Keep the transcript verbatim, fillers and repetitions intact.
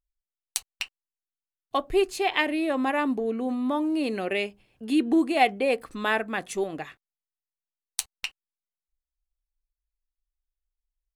Opiche ariyo marambulu mong'inore gi buge adek mar machunga.